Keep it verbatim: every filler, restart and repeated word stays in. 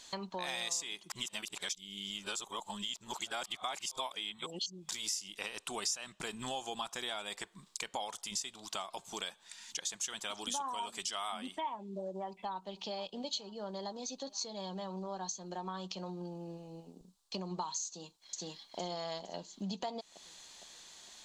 tempo. Eh sì, adesso quello con gli nuovi dati parchi sto e crisi e tu hai sempre nuovo materiale che, che porti in seduta oppure cioè semplicemente lavori Beh, su quello che già hai? Dipende in realtà, perché invece io nella mia situazione a me un'ora sembra mai che non, che non basti, sì. eh, dipende